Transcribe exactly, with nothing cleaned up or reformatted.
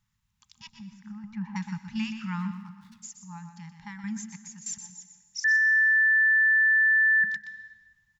It is good to have a playground for kids while their parents exercise.